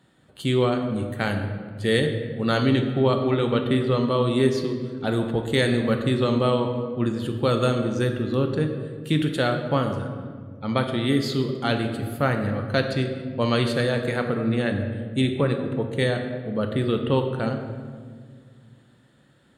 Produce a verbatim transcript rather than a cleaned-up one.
akiwa nyikani. Je, unaamini kuwa ule ubatizo ambao Yesu aliupokea ni ubatizo ambao ulizichukua dhambi zetu zote? Kitu cha kwanza ambacho Yesu alikifanya wakati wa maisha yake hapa duniani ilikuwa ni kupokea ubatizo toka